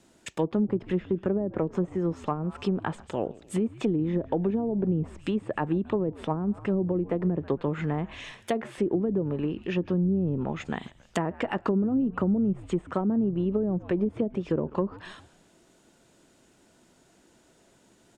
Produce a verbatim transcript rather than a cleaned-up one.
Potom, keď prišli prvé procesy so Slánskym a spol, zistili, že obžalobný spis a výpoveď Slánskeho boli takmer totožné, tak si uvedomili, že to nie je možné. Tak, ako mnohí komunisti sklamaní vývojom v päťdesiatych rokoch